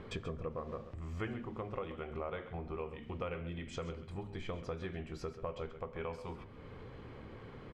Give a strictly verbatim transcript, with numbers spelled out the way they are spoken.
czy kontrabanda. W wyniku kontroli węglarek mundurowi udaremnili przemyt dwa tysiące dziewięćset paczek papierosów